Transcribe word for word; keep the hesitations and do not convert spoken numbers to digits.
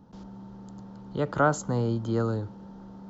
я красное и делаю